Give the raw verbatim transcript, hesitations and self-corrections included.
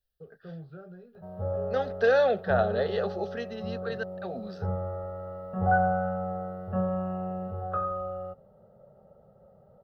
Estão usando ainda? Não estão, cara. O Frederico ainda não usa.